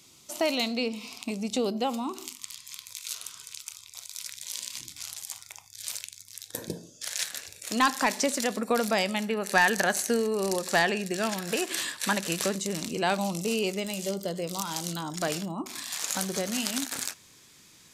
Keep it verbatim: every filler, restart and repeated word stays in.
వస్తాయిలేండి, ఇది చూద్దాము. నాకు కట్ చేసేటప్పుడు కూడా భయం అండి, ఒకవేళ డ్రెస్సు ఒకవేళ ఇదిగా ఉండి మనకి కొంచెం ఇలాగ ఉండి ఏదైనా ఇదవుతుందేమో అన్న భయము. అందుకని